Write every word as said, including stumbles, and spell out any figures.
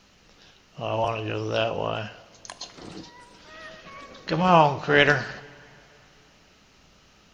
I want to go that way. Come on, critter.